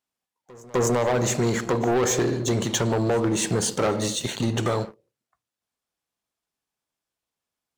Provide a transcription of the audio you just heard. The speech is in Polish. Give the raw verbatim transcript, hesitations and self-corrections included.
Poznawaliśmy ich po głosie, dzięki czemu mogliśmy sprawdzić ich liczbę.